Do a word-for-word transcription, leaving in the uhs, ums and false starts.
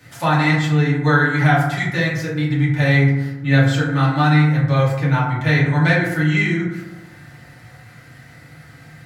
financially where you have two things that need to be paid. You have a certain amount of money and both cannot be paid. Or maybe for you,